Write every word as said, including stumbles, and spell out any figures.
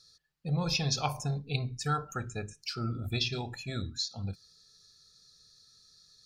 Emotion is often interpreted through visual cues on the